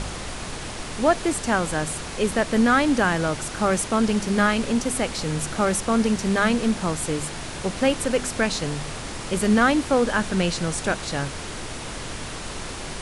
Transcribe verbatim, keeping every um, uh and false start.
What this tells us is that the nine dialogues corresponding to nine intersections corresponding to nine impulses, or plates of expression, is a nine-fold affirmational structure.